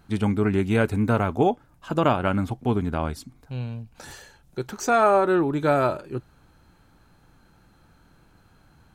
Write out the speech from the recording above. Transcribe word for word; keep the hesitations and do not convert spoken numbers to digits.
정도를 얘기해야 된다라고 하더라라는 속보도 나와 있습니다. 음, 그 특사를 우리가 요